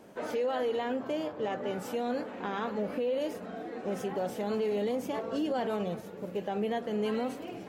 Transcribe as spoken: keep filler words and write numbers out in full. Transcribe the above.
Lleva adelante la atención a mujeres en situación de violencia y varones, porque también atendemos